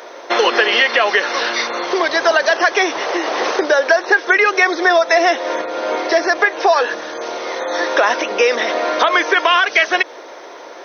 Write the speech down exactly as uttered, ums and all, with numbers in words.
ओ तेरी, ये क्या हो गया? मुझे तो लगा था कि दलदल सिर्फ वीडियो गेम्स में होते हैं, जैसे पिटफॉल। क्लासिक गेम है, हम इससे बाहर कैसे